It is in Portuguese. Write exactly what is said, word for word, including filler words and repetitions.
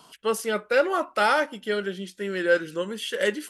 Tipo assim, até no ataque, que é onde a gente tem melhores nomes, é difícil